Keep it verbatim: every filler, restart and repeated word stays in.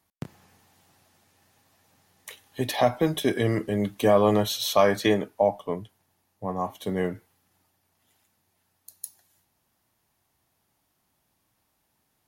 It happened to him in Gallina society in Auckland one afternoon.